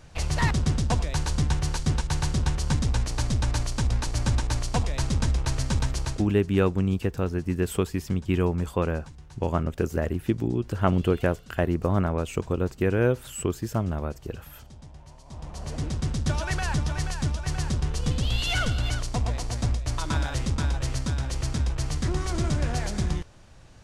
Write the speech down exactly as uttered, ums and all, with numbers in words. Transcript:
غول بیابونی که تازه دیده سوسیس میگیره و میخوره. واقعا نکته ظریفی بود. همونطور که از غریبه ها نباید شکلات گرفت، سوسیس هم نباید گرفت.